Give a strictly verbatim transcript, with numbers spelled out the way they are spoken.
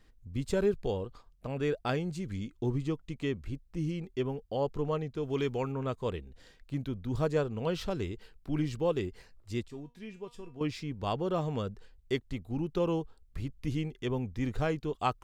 বিচারের পর, তাঁদের আইনজীবী অভিযোগটিকে ভিত্তিহীন এবং অপ্রমাণিত বলে বর্ণনা করেন, কিন্তু দুহাজার নয় সালে পুলিশ বলে যে চৌত্রিশ বছর বয়সী বাবর আহমদ একটি গুরুতর, ভিত্তিহীন এবং দীর্ঘায়িত আক্রমণ